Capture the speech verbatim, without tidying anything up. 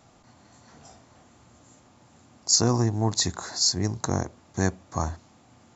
целый мультик свинка пеппа